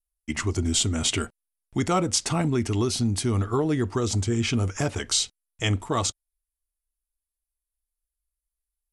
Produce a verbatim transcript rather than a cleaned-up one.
each with a new semester, we thought it's timely to listen to an earlier presentation of ethics and cross